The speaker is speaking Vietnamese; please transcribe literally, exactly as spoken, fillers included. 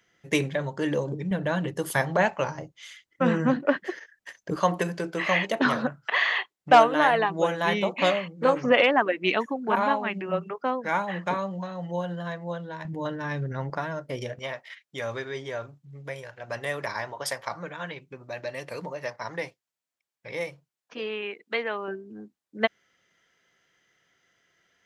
Tìm ra một cái lựa điểm nào đó để tôi phản bác lại. Ừm, tôi không tôi tôi tôi không có chấp nhận. Mua Tóm lại online là mua bởi online vì tốt hơn, gốc ừm. rễ là bởi vì ông không muốn ra ngoài Không, đường, đúng không? không, không, không, mua online, mua online, mua online mình hông có đâu. Thì giờ nha, giờ bây bây giờ bây giờ là bà nêu đại một cái sản phẩm nào đó đi, b bà bà nêu thử một cái sản phẩm đi, nghĩ đi. Thì bây giờ, ừm, n